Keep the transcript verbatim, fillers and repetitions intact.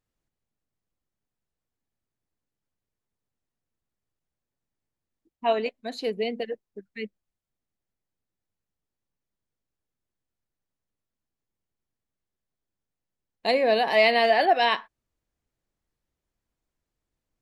حواليك ماشية ازاي انت لسه بتفكر؟ ايوه، لا يعني على الاقل ابقى